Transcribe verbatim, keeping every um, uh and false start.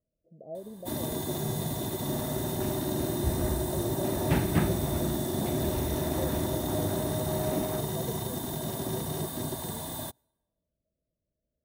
I already know.